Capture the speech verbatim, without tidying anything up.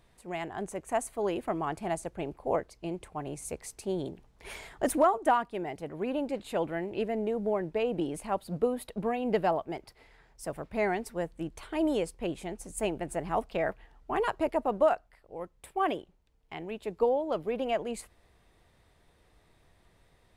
ran unsuccessfully for Montana Supreme Court in twenty sixteen. It's well documented reading to children, even newborn babies, helps boost brain development. So for parents with the tiniest patients at Saint Vincent Healthcare, why not pick up a book or twenty and reach a goal of reading at least